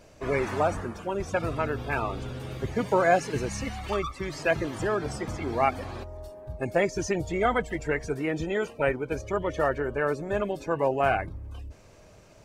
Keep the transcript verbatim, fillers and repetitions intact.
Weighs less than twenty-seven hundred pounds. The Cooper S is a six point two second zero to sixty rocket. And thanks to some geometry tricks that the engineers played with this turbocharger, there is minimal turbo lag.